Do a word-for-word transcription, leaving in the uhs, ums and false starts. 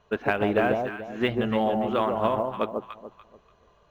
و تغییر است ذهن نوآموز آنها و